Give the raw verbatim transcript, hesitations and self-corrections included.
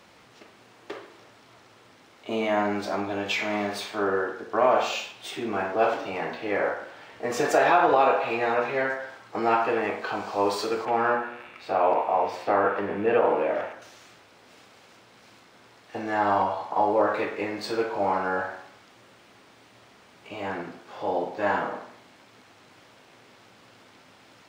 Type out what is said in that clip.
And I'm going to transfer the brush to my left hand here. And since I have a lot of paint out of here, I'm not going to come close to the corner, so I'll start in the middle there. And now I'll work it into the corner and pull down.